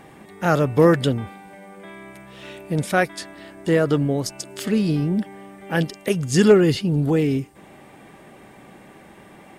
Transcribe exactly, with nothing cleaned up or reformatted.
are a burden. In fact, they are the most freeing and exhilarating way